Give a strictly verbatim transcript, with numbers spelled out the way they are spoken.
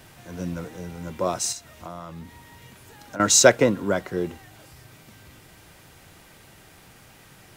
and then the, and then the bus. Um, and our second record